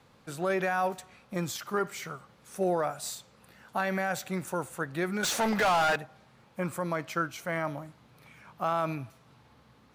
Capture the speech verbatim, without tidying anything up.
is laid out in Scripture for us. I am asking for forgiveness from God and from my church family. Um,